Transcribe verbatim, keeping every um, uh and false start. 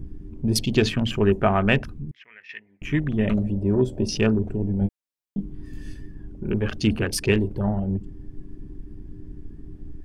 d'explications sur les paramètres. Sur la chaîne YouTube, il y a une vidéo spéciale autour du Mac, le vertical scale étant